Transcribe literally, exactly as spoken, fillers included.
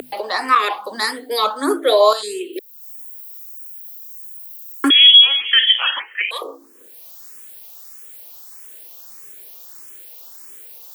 cũng đã ngọt, cũng đã ngọt nước rồi.